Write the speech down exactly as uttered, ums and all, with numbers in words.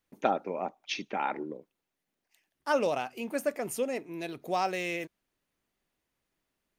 a citarlo? Allora, in questa canzone nel quale